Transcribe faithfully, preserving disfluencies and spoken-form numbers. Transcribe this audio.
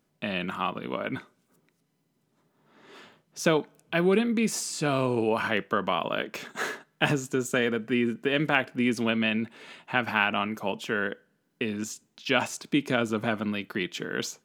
in Hollywood. So I wouldn't be so hyperbolic as to say that these, the impact these women have had on culture is just because of Heavenly Creatures.